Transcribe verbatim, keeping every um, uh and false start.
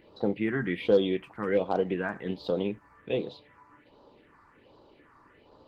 computer to show you a tutorial how to do that in Sony Vegas.